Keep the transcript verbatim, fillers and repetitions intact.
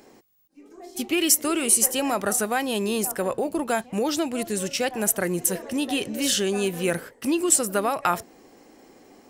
Теперь историю системы образования Ненецкого округа можно будет изучать на страницах книги «Движение вверх». Книгу создавал автор